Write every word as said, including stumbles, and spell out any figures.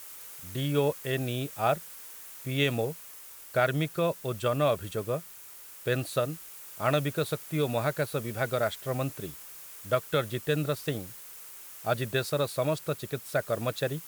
D ଓ N E ଆର୍, P M ଓ, କାର୍ମିକ ଓ ଜନ ଅଭିଯୋଗ, pension, ଆଣବିକ ଶକ୍ତି ଓ ମହାକାଶ ବିଭାଗ ରାଷ୍ଟ୍ରମନ୍ତ୍ରୀ ଡକ୍ଟର ଜିତେନ୍ଦ୍ର ସିଂ ଆଜି ଦେଶର ସମସ୍ତ ଚିକିତ୍ସା କର୍ମଚାରୀ